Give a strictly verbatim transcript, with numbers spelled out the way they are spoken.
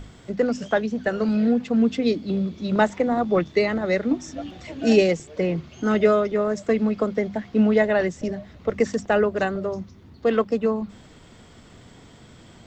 gente nos está visitando mucho, mucho y, y, y más que nada voltean a vernos y este, no, yo, yo estoy muy contenta y muy agradecida porque se está logrando pues lo que yo